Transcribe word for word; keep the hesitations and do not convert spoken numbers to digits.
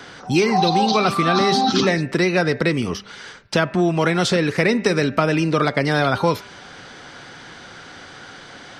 Y el domingo las finales y la entrega de premios. Chapu Moreno es el gerente del Pádel Indoor La Cañada de Badajoz.